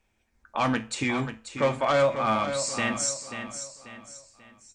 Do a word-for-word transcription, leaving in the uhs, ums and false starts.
Armored two profile, profile um, since since since since